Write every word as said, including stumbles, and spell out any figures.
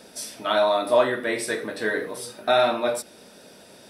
nylons, all your basic materials. Um, let's